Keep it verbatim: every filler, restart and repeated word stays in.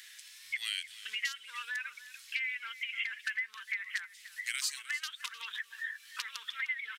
Bueno. Mirando a ver qué noticias tenemos de allá. Gracias. Por lo menos por los, por los medios